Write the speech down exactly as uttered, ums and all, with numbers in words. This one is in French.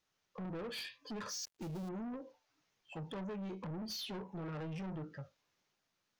Ambosh, Tirs et Bénine sont envoyés en mission dans la région d'Oka.